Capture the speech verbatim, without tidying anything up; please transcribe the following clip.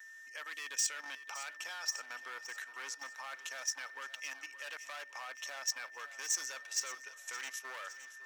Everyday Discernment Podcast, a member of the Charisma Podcast Network and the Edify Podcast Network. This is episode thirty-four.